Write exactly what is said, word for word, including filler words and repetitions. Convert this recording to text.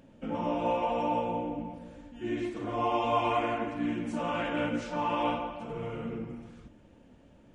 Ich träumt in seinem Schatten.